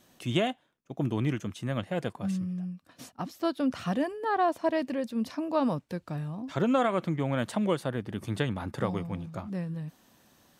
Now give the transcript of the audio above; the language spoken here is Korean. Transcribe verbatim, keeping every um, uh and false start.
뒤에 조금 논의를 좀 진행을 해야 될 것 같습니다. 음, 앞서 좀 다른 나라 사례들을 좀 참고하면 어떨까요? 다른 나라 같은 경우는 참고할 사례들이 굉장히 많더라고요. 어, 보니까. 네네.